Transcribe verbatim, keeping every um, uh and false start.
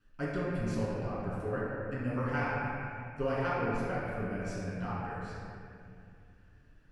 I don't consult a doctor for it, and never have, though I have a respect for medicine and doctors.